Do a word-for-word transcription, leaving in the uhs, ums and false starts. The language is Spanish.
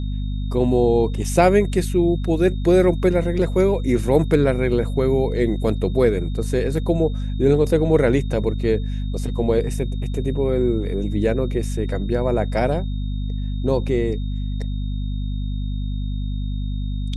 como que saben que su poder puede romper las reglas de juego y rompen las reglas de juego en cuanto pueden. Entonces, eso es como, yo lo encontré como realista, porque, no sé, como ese, este tipo del, del villano que se cambiaba la cara, no, que